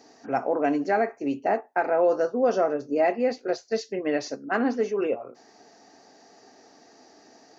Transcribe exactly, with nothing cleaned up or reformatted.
organitzar l'activitat a raó de dues hores diàries les tres primeres setmanes de juliol.